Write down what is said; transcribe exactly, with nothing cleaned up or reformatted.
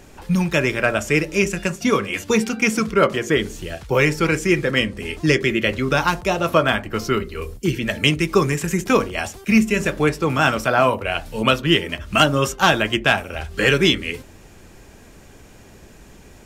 Nunca dejará de hacer esas canciones, puesto que es su propia esencia. Por eso recientemente le pedirá ayuda a cada fanático suyo. Y finalmente con esas historias, Cristian se ha puesto manos a la obra, o más bien, manos a la guitarra. Pero dime,